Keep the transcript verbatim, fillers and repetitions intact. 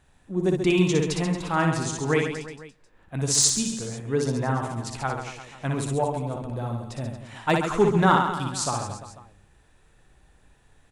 with a danger ten times as great. And the speaker had risen now from his couch and was walking up and down the tent. I could not keep silent.